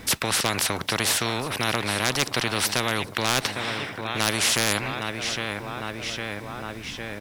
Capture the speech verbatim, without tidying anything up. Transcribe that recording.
z poslancov, ktorí sú v Národnej rade, ktorí dostávajú plat navyše, navyše, navyše, navyše.